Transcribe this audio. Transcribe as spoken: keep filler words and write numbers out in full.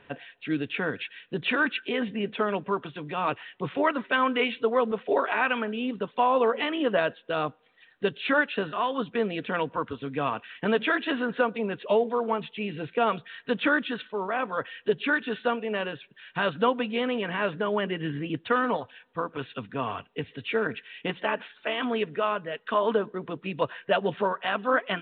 through the church. The church is the eternal purpose of God. Before the foundation of the world, before Adam and Eve, the fall, or any of that stuff, the church has always been the eternal purpose of God. And the church isn't something that's over once Jesus comes. The church is forever. The church is something that is, has no beginning and has no end. It is the eternal purpose of God. It's the church. It's that family of God, that called out group of people that will forever and